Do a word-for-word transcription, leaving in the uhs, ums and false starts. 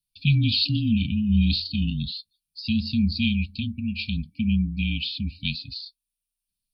Extremely slowly, almost stirless, sensing the air temperature and cooling their surfaces.